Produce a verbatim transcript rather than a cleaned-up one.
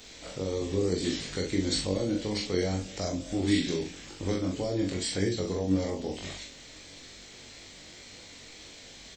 выразить какими словами то, что я там увидел. В этом плане предстоит огромная работа.